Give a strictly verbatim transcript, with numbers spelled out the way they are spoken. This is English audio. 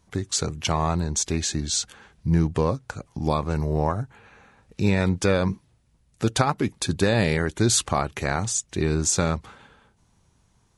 speaks of John and Stacy's new book, Love and War. And um, the topic today, or this podcast, is uh,